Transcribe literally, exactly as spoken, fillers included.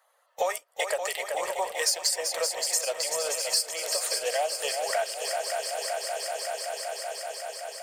Hoy, Ekaterimburgo es el centro administrativo del Distrito Federal del Ural.